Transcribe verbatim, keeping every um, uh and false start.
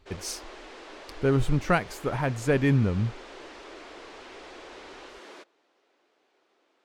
It's, there were some tracks that had Z in them.